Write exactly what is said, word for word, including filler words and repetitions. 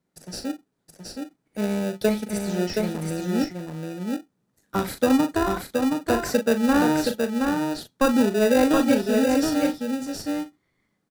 ε, και έρχεται στη ζωή σου για να μείνει, αυτόματα, αυτόματα τα ξεπερνάς, ξεπερνάς παντού. Δηλαδή, αλλιώς διαχειρίζεσαι